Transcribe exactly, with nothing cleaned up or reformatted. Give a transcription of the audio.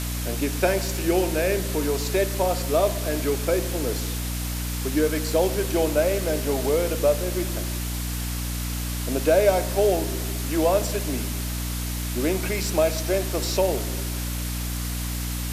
and give thanks to your name for your steadfast love and your faithfulness, for you have exalted your name and your word above everything. On the day I called, you answered me. You increased my strength of soul.